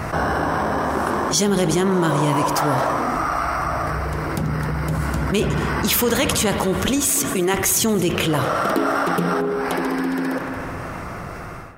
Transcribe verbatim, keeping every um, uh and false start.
J'aimerais bien me marier avec toi. Mais il faudrait que tu accomplisses une action d'éclat.